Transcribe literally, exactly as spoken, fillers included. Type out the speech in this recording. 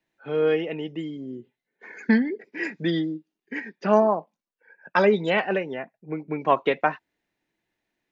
เฮ้ย อันนี้ดี ดี ชอบ อะไรอย่างเงี้ย อะไรอย่างเงี้ย มึง มึงพอเก็ตเปล่า?